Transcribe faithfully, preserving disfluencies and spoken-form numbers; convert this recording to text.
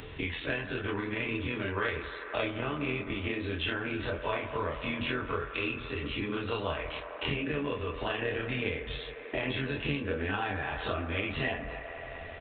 expense of the remaining human race, a young ape begins a journey to fight for a future for apes and humans alike. Kingdom of the Planet of the Apes. Enter the kingdom in IMAX on May tenth.